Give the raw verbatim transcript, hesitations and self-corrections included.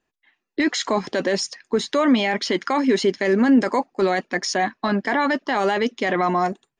Üks kohtadest, kus tormijärgseid kahjusid veel mõnda kokku loetakse, on Käravete alevik Järvamaal.